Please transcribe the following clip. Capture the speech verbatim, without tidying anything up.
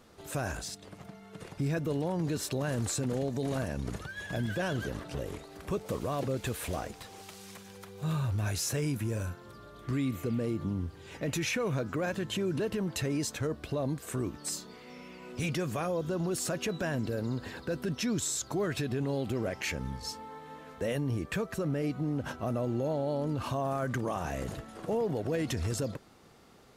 Fast. He had the longest lance in all the land, and valiantly put the robber to flight. "Ah, oh, my savior," breathed the maiden, and to show her gratitude let him taste her plum fruits. He devoured them with such abandon that the juice squirted in all directions. Then he took the maiden on a long, hard ride, all the way to his abode.